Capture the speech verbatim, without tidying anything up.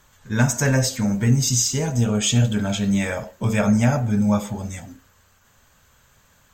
L'installation bénéficiaire des recherches de l'ingénieur auvergnat Benoît Fournéron.